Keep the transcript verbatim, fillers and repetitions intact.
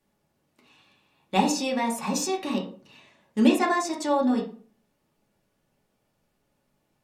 来週は最終回、梅沢社長の